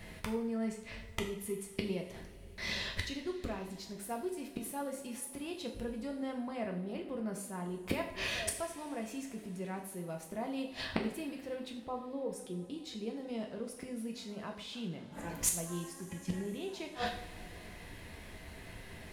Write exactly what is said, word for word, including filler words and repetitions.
исполнилось тридцать лет. В череду праздничных событий вписалась и встреча, проведенная мэром Мельбурна Салли Кэп с послом Российской Федерации в Австралии Алексеем Викторовичем Павловским и членами русскоязычной общины. В своей вступительной речи